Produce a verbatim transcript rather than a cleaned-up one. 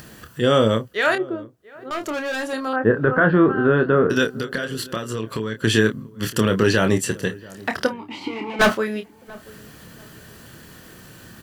Jo, jo. Jo, jako, no to by mě nezajímalo. Jako dokážu, do, do, do, dokážu spát s holkou, jakože by v tom nebyl žádný city. A k tomu ještě napojují.